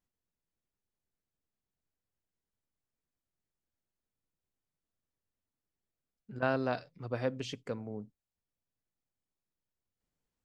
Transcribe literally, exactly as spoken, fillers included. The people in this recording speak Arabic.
لا لا، ما بحبش الكمون.